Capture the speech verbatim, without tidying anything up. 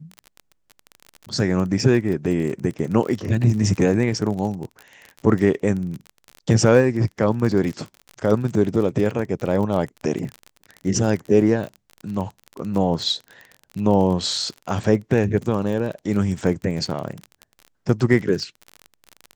O sea, que nos dice de que, de, de que no, y que ni, ni siquiera tiene que ser un hongo. Porque en, quién sabe de que cae un meteorito, cae un meteorito de la Tierra que trae una bacteria. Y esa bacteria nos, nos, nos afecta de cierta manera y nos infecta en esa vaina. Entonces, ¿tú qué crees?